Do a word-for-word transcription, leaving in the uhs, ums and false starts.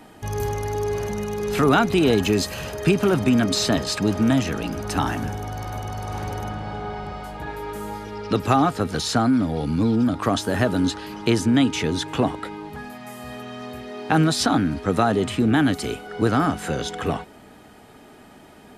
Throughout the ages, people have been obsessed with measuring time. The path of the sun or moon across the heavens is nature's clock. And the sun provided humanity with our first clock.